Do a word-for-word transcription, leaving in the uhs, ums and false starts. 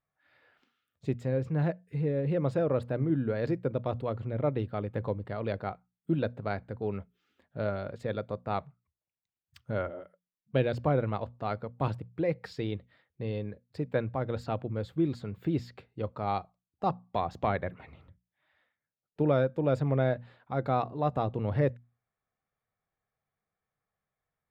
Sitten siinä hieman seuraa sitä myllyä, ja sitten tapahtuu aika sellainen radikaali teko, mikä oli aika yllättävää, että kun ö, siellä tota, ö, meidän Spider-Man ottaa aika pahasti pleksiin, niin sitten paikalle saapuu myös Wilson Fisk, joka tappaa Spider-Manin. Tulee, tulee semmoinen aika latautunut hetki.